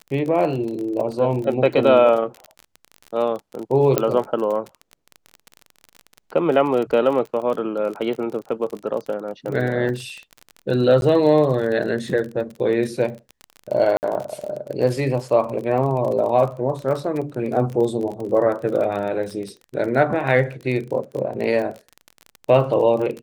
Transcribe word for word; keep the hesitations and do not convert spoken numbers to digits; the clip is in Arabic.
في بقى العظام انت كده. ممكن. اه انت قول العظام كم. حلو اه. كمل يا عم كلامك في حوار ال- الحاجات اللي انت بتحبها في الدراسة يعني عشان. ماشي. العظام اه يعني أنا شايفها كويسة، لذيذة صح، لكن أنا لو قعدت في مصر أصلا ممكن أنف وأذن وحنجرة تبقى لذيذة، لأنها فيها حاجات كتير برضه، يعني هي فيها طوارئ،